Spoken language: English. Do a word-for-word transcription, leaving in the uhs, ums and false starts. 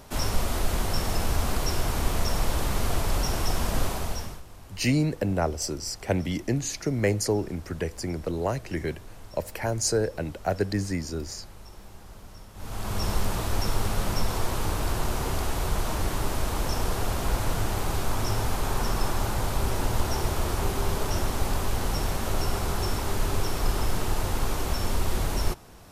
Gene analysis can be instrumental in predicting the likelihood of cancer and other diseases.